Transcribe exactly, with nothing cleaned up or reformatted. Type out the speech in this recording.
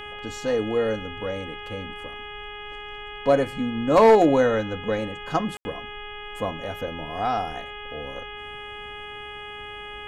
to say where in the brain it came from. But if you know where in the brain it comes from, from fMRI or